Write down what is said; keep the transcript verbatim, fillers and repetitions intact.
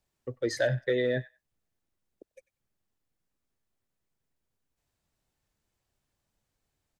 los paisajes que hay allá.